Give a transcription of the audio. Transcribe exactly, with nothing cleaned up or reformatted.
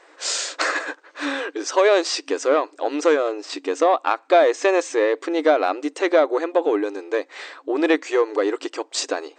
서현 씨께서요, 엄서현 씨께서 아까 에스엔에스에 푸니가 람디 태그하고 햄버거 올렸는데 오늘의 귀여움과 이렇게 겹치다니.